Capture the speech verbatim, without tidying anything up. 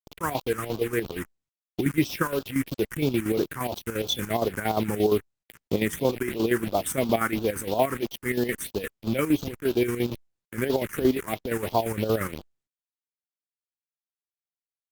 profit on delivery. We just charge you to the penny what it costs us and not a dime more. And it's going to be delivered by somebody who has a lot of experience, that knows what they're doing, and they're going to treat it like they were hauling their own.